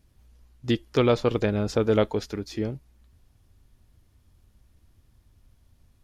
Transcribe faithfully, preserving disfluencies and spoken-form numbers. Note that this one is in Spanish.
Dictó las ordenanzas de la construcción.